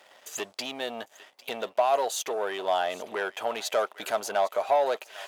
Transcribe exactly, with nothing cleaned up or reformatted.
the demon in the bottle storyline where Tony Stark becomes an alcoholic,